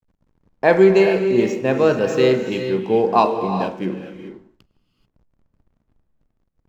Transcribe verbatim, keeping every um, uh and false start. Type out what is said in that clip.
Every day is never the same if you go out in the field.